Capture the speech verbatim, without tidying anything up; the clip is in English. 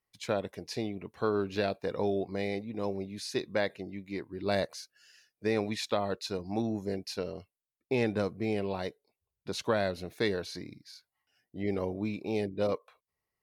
to try to continue to purge out that old man. You know, when you sit back and you get relaxed, then we start to move into end up being like the scribes and Pharisees. You know, we end up